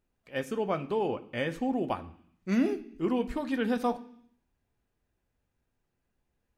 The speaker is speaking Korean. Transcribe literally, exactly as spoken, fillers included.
에스로반도 에소로반으로 응? 표기를 해서